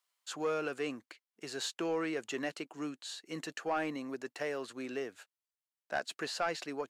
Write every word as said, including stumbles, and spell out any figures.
Swirl of Ink is a story of genetic roots intertwining with the tales we live. That's precisely what